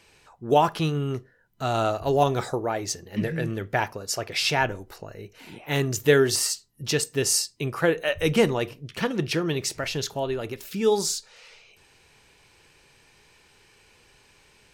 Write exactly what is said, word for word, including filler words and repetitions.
walking uh, along a horizon, and they're, mm-hmm. and they're backlit. It's like a shadow play. Yeah. And there's just this incredible, again, like kind of a German expressionist quality. Like it feels...